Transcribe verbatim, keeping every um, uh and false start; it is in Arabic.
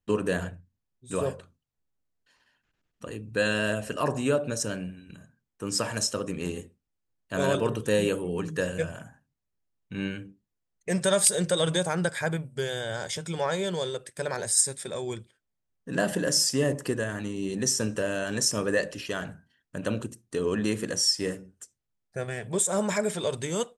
الدور ده يعني بالظبط. لوحده. طيب آه، في الارضيات مثلا تنصحنا استخدم ايه؟ يعني انا اقول برضو لك تايه وقلت. امم انت نفس انت الارضيات عندك حابب آه، شكل معين ولا بتتكلم على الاساسات في الاول؟ لا، في الاساسيات كده يعني، لسه انت لسه ما بداتش يعني، فانت ممكن تقول لي ايه في الاساسيات؟ تمام، بص اهم حاجه في الارضيات